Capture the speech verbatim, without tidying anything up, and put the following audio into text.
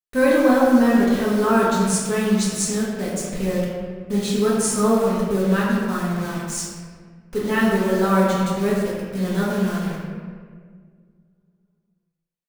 Gerda well remembered how large and strange the snowflakes appeared when she once saw them through a magnifying glass, but now they were large and terrific in another manner.